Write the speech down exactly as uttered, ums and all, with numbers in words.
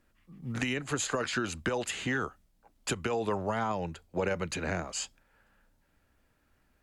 the infrastructure is built here to build around what Edmonton has.